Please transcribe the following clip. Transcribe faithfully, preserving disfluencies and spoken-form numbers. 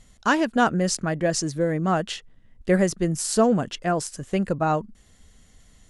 I have not missed my dresses very much. There has been so much else to think about.